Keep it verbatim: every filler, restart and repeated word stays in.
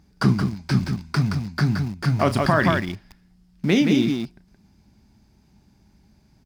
Oh, it's a party. Oh, it's a party. Maybe. Maybe.